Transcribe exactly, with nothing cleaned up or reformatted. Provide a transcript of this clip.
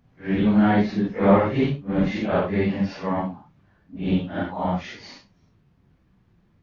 reunites with Dorothy when she awakens from being unconscious.